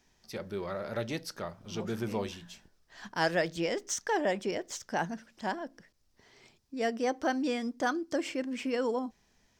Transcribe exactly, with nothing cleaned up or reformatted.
była radziecka, żeby Możliwe. wywozić. A radziecka, radziecka, tak. Jak ja pamiętam, to się wzięło